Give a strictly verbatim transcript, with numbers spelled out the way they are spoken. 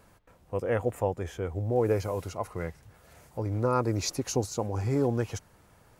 Wat erg opvalt is uh, hoe mooi deze auto is afgewerkt. Al die naden in die stikstof, het is allemaal heel netjes.